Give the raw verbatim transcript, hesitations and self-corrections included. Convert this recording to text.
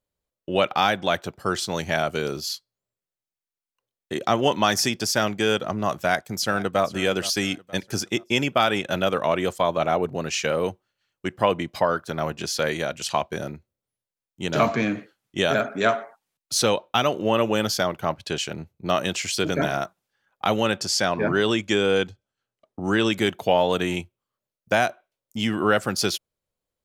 what I'd like to personally have is I want my seat to sound good. I'm not that concerned about concerned the other about seat. And because anybody, another audiophile that I would want to show, we'd probably be parked and I would just say, yeah, just hop in, you know, jump in. Yeah. Yeah. yeah. So I don't want to win a sound competition. Not interested okay. in that. I want it to sound yeah. really good, really good quality. That you reference this